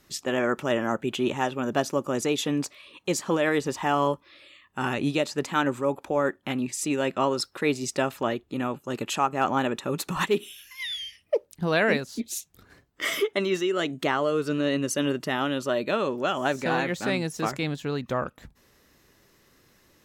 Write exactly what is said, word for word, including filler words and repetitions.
that I've ever played in an R P G. It has one of the best localizations. It's hilarious as hell. Uh, you get to the town of Rogueport, and you see, like, all this crazy stuff, like, you know, like a chalk outline of a toad's body. Hilarious. and, you, and you see, like, gallows in the in the center of the town, and it's like, oh, well, I've so got... So what you're I'm saying is far. This game is really dark.